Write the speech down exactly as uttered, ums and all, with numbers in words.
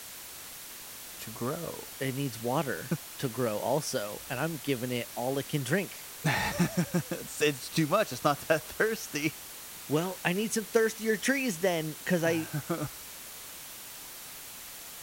to grow. It needs water to grow also, and I'm giving it all it can drink. it's, it's too much. It's not that thirsty. Well, I need some thirstier trees then, because I...